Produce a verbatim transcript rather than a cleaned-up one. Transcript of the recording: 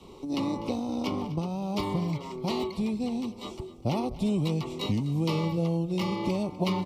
They got my phone. I'll do it, I'll do it. You will only get one.